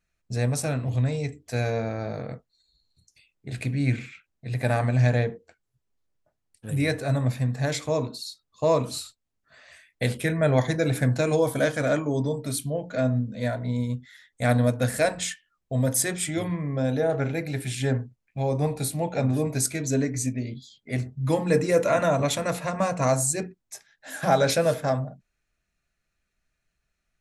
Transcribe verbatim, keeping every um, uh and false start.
زي مثلا أغنية آه، الكبير اللي كان عاملها راب. ايوه. ديت أنا ما فهمتهاش خالص خالص. الكلمة الوحيدة اللي فهمتها اللي هو في الآخر قال له دونت سموك، أن يعني يعني ما تدخنش وما تسيبش مم. يوم لعب الرجل في الجيم. هو دونت سموك اند دونت سكيب ذا ليجز داي. الجملة ديت أنا علشان أفهمها اتعذبت علشان أفهمها.